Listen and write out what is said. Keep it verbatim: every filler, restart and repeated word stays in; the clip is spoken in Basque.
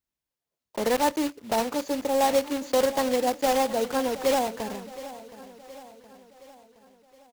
Horregatik, banku zentralarekin zorretan geratzea da daukan aukera bakarra.